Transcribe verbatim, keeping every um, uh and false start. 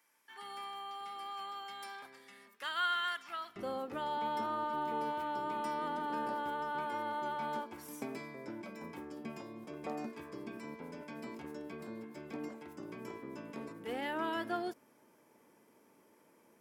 God wrote the rocks. There are those